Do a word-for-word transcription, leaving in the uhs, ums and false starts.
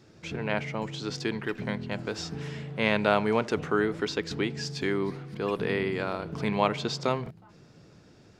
International, which is a student group here on campus, and um, we went to Peru for six weeks to build a uh, clean water system.